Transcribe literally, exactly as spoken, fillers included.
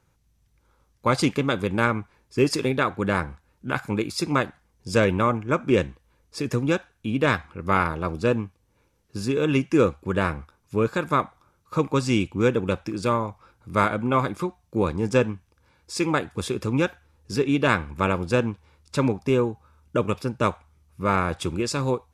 Quá trình cách mạng Việt Nam dưới sự lãnh đạo của Đảng đã khẳng định sức mạnh rời non lấp biển, sự thống nhất ý Đảng và lòng dân. Giữa lý tưởng của Đảng với khát vọng không có gì quý hơn độc lập tự do và ấm no hạnh phúc của nhân dân, sức mạnh của sự thống nhất giữa ý Đảng và lòng dân trong mục tiêu độc lập dân tộc và chủ nghĩa xã hội